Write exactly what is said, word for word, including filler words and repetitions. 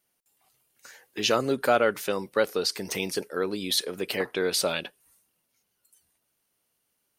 The Jean-Luc Godard film "Breathless" contains an early use of the character aside.